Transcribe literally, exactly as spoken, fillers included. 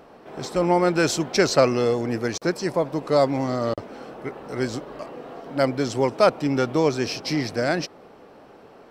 Este un moment de succes al universității, faptul că am, ne-am dezvoltat timp de douăzeci și cinci de ani.